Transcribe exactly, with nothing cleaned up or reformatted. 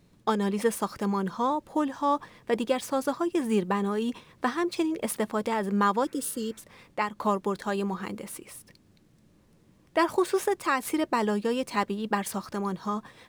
آنالیز ساختمان‌ها، پل‌ها و دیگر سازه‌های زیربنایی و همچنین استفاده از مواد سبز در کاربردهای مهندسی است. در خصوص تأثیر بلایای طبیعی بر ساختمان‌ها،